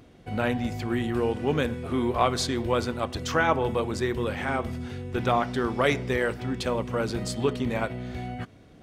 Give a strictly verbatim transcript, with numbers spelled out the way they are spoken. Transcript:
ninety-three-year-old woman who obviously wasn't up to travel, but was able to have the doctor right there through telepresence looking at